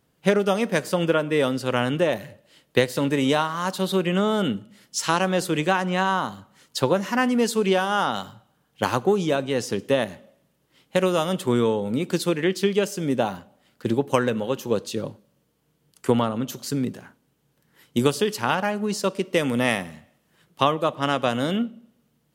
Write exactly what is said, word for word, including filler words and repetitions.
헤롯 왕이 백성들한테 연설하는데 백성들이 야, 저 소리는 사람의 소리가 아니야. 저건 하나님의 소리야. 라고 이야기했을 때 헤롯 왕은 조용히 그 소리를 즐겼습니다. 그리고 벌레 먹어 죽었죠. 교만하면 죽습니다. 이것을 잘 알고 있었기 때문에 바울과 바나바는